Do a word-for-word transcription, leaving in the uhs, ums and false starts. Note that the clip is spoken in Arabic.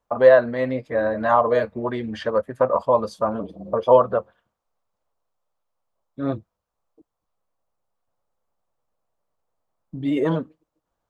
عربية ألماني كأنها عربية كوري، مش هيبقى في فرق خالص، فاهم في الحوار ده. مم. بي ام